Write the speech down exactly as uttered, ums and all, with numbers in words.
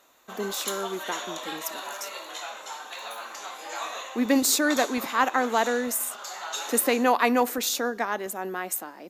we've been sure we've gotten things right. We've been sure that we've had our letters to say, no, I know for sure God is on my side.